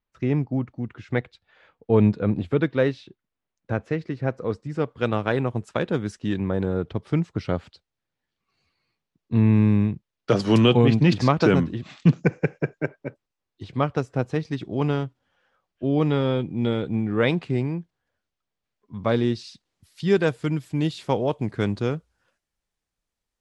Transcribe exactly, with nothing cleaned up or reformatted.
extrem gut, gut geschmeckt. Und ähm, ich würde gleich, tatsächlich hat es aus dieser Brennerei noch ein zweiter Whisky in meine Top fünf geschafft. Mm, Das wundert mich und nicht, ich mache das, Tim. ich, ich mach das tatsächlich ohne, ohne ne, ein Ranking, weil ich vier der fünf nicht verorten könnte.